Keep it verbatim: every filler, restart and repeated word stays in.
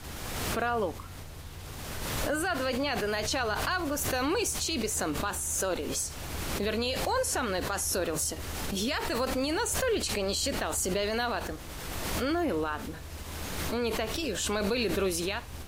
Пролог. За два дня до начала августа мы с Чибисом поссорились. Вернее, он со мной поссорился. Я-то вот ни на столечко не считал себя виноватым. Ну и ладно. Не такие уж мы были друзья.